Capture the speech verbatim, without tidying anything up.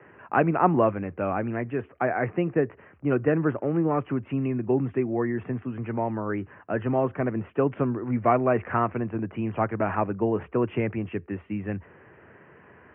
I mean, I'm loving it, though. I mean, I just I, I think that, you know, Denver's only lost to a team named the Golden State Warriors since losing Jamal Murray. Uh, Jamal's kind of instilled some revitalized confidence in the team, talking about how the goal is still a championship this season.